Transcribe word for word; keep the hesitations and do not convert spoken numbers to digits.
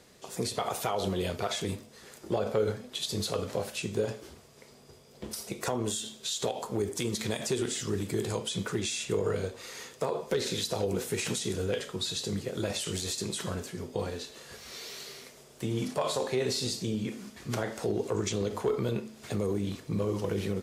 I think it's about a thousand milliamp actually, LiPo just inside the buffer tube there. It comes stock with Dean's connectors, which is really good, helps increase your, uh, basically just the whole efficiency of the electrical system. You get less resistance running through the wires. The buttstock here, this is the Magpul original equipment, M O E, M O, whatever you want to